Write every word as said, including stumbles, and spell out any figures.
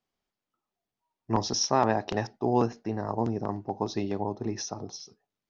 No se sabe a quién estuvo destinado ni tampoco si llegó a utilizarse.